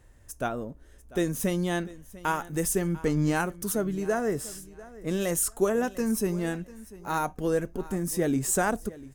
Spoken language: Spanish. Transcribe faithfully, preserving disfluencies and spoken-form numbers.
estado, te enseñan a desempeñar tus habilidades. En la escuela te enseñan a poder potencializar tu